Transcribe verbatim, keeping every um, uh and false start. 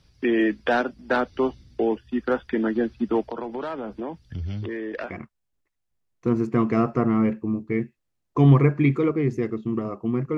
eh, dar datos o cifras que no hayan sido corroboradas, ¿no? Uh-huh. Eh, claro. Entonces tengo que adaptarme a ver como que, cómo replico lo que yo estoy acostumbrado a comer con